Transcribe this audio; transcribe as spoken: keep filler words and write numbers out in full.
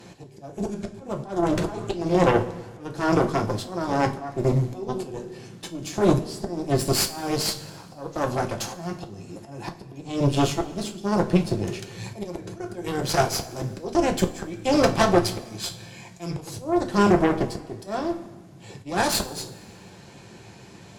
It would depend on, by the way, right in the middle of the condo complex, on our own property. They built it to a tree. This thing is the size of, of like a trampoline, and it had to be aimed just right. This was not a pizza dish. Anyway, they put up their Arabs outside. They built it into a tree in the public space, and before the condo board could take it down, the assholes